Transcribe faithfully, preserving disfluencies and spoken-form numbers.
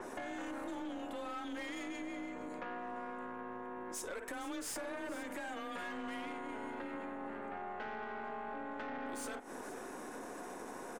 Ven junto a mí, cerca, muy cerca de mí.